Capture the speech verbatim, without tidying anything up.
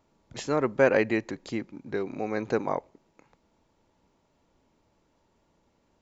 It's not a bad idea to keep the momentum up.